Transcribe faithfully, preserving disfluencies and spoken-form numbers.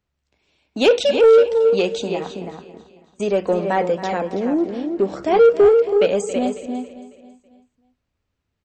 یکی بود یکی نه. زیر گنبد کبود دختری بود به اسم